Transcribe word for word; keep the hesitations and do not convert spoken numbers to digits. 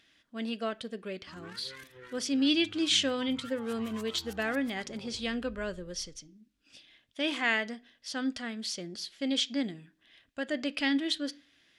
when he got to the great house, was immediately shown into the room in which the baronet and his younger brother were sitting. They had, some time since, finished dinner, but the decanters was